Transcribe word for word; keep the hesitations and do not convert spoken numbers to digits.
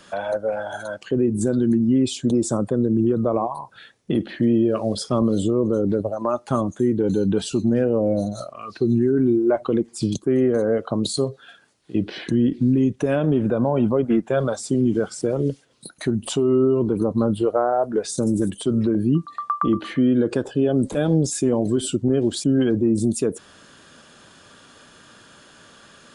après des dizaines de milliers, suit des centaines de milliers de dollars. Et puis, on sera en mesure de, de vraiment tenter de, de, de soutenir euh, un peu mieux la collectivité euh, comme ça. Et puis, les thèmes, évidemment, il va y avoir des thèmes assez universels. Culture, développement durable, saines habitudes de vie. Et puis, le quatrième thème, c'est on veut soutenir aussi des initiatives